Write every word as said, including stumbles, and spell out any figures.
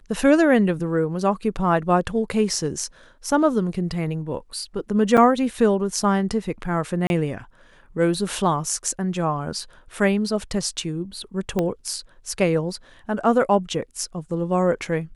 The further end of the room was occupied by tall cases, some of them containing books, but the majority filled with scientific paraphernalia, rows of flasks and jars, frames of test tubes, retorts, scales, and other objects of the laboratory.